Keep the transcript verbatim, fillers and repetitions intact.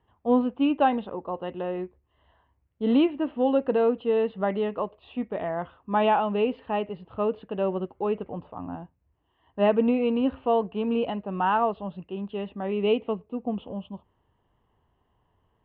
Onze tea time is ook altijd leuk. Je liefdevolle cadeautjes waardeer ik altijd super erg. Maar jouw aanwezigheid is het grootste cadeau wat ik ooit heb ontvangen. We hebben nu in ieder geval Gimli en Tamara als onze kindjes. Maar wie weet wat de toekomst ons nog...